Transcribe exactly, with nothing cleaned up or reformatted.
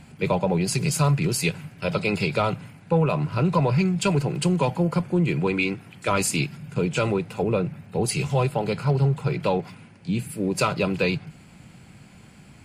美國國務院星期三表示，喺北京期間，布林肯國務卿將會同中國高級官員會面，屆時佢將會討論保持開放嘅溝通渠道，以負責任地